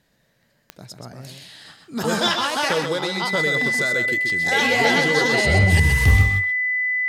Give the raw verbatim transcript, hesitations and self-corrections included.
That's about it. So when are you turning up at Saturday Kitchen? Yeah.